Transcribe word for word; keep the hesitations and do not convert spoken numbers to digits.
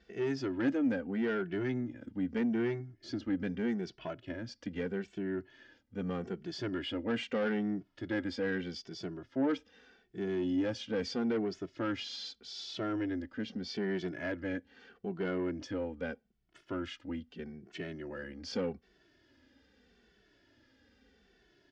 is a rhythm that we are doing, we've been doing since we've been doing this podcast together through the month of December. So we're starting, today this airs is December fourth. Uh, yesterday, Sunday, was the first sermon in the Christmas series, and Advent will go until that first week in January. And so